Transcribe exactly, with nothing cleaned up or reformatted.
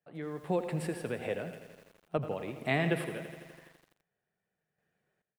Your report consists of a header, a body and a footer.